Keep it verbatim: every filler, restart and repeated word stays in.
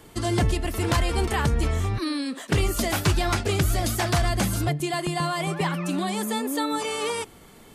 Chiudo gli occhi per firmare i contratti. mm, Princess, ti chiama Princess, allora adesso smettila di lavare i piatti. Muoio senza morire.